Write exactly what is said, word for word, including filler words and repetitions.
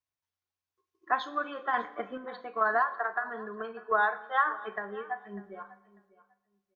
Kasu horietan ezinbestekoa da tratamendu medikua hartzea eta dieta zaintzea.